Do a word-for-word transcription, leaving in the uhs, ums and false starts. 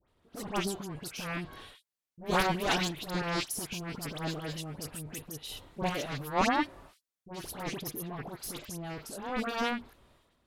zum Versuchen zu schauen, wie haben wir eigentlich damals zwischen neunzehnhundertdreiunddreißig und neunzehnhundertfünfundvierzig neu erworben, wo es beispielsweise immer Rücksichten ja zu immer war,